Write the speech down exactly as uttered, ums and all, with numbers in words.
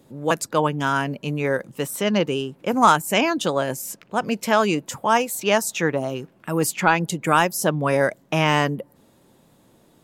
what's going on in your vicinity. In Los Angeles, let me tell you, twice yesterday, I was trying to drive somewhere and